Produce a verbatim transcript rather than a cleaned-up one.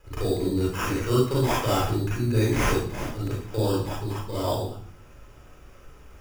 told them that the earth will stop in two days and the forest as well.